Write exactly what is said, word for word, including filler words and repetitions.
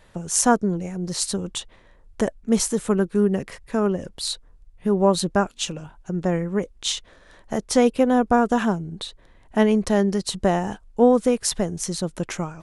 suddenly understood that Mister Philogunac Coelebs, who was a bachelor and very rich, had taken her by the hand and intended to bear all the expenses of the trial.